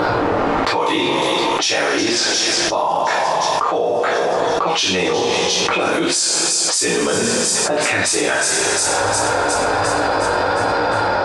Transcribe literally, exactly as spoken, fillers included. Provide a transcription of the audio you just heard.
toddy, cherries, bark, cork, cochineal, cloves, cinnamon, and cassia.